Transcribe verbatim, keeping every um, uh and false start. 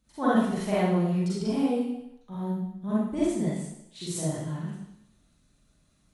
One of the family here today on, on business, she said at last.